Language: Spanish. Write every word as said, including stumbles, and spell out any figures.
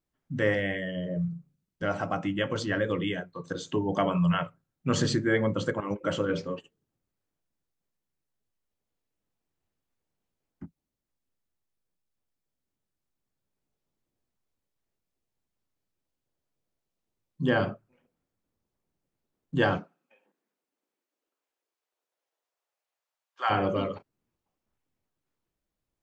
de, de la zapatilla, pues ya le dolía, entonces tuvo que abandonar. No sé si te encontraste con algún caso de estos. Ya, ya, claro, claro.